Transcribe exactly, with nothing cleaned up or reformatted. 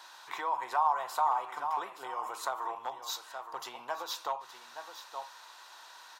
secure his R S I completely over several months, but he never stopped.